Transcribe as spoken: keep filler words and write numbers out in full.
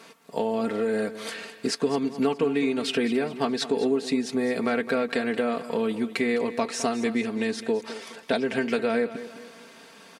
और इसको हम नॉट ओनली इन ऑस्ट्रेलिया, हम इसको ओवरसीज़ में अमेरिका, कनाडा और यूके और पाकिस्तान में भी हमने इसको टैलेंट हंट लगाए